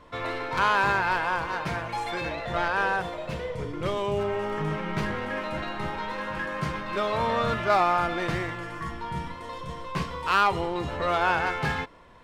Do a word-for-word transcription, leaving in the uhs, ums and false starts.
I sit and cry for no, no, darling, I won't cry.